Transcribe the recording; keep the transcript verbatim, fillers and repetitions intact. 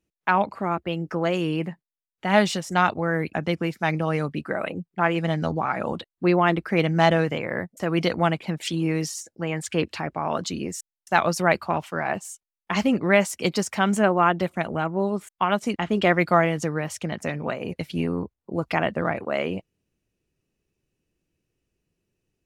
outcropping glade, that is just not where a big leaf magnolia would be growing, not even in the wild. We wanted to create a meadow there, so we didn't want to confuse landscape typologies. That was the right call for us. I think risk, it just comes at a lot of different levels. Honestly, I think every garden is a risk in its own way if you look at it the right way.